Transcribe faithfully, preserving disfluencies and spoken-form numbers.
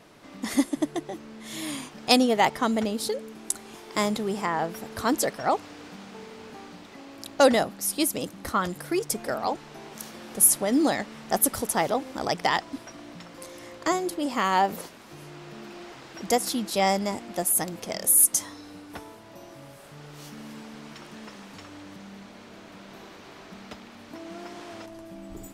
any of that combination. And we have Concert Girl. Oh no, excuse me, Concrete Girl. The Swindler. That's a cool title. I like that. And we have Duchy Jen the Sunkissed.